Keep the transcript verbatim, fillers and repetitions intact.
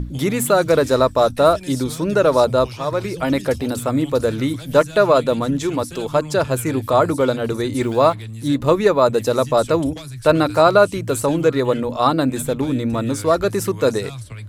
ಗಿರಿಸಾಗರ ಜಲಪಾತ, ಇದು ಸುಂದರವಾದ ಭಾವಲಿ ಅಣೆಕಟ್ಟಿನ ಸಮೀಪದಲ್ಲಿ ದಟ್ಟವಾದ ಮಂಜು ಮತ್ತು ಹಚ್ಚ ಹಸಿರು ಕಾಡುಗಳ ನಡುವೆ ಇರುವ ಈ ಭವ್ಯವಾದ ಜಲಪಾತವು ತನ್ನ ಕಾಲಾತೀತ ಸೌಂದರ್ಯವನ್ನು ಆನಂದಿಸಲು ನಿಮ್ಮನ್ನು ಸ್ವಾಗತಿಸುತ್ತದೆ.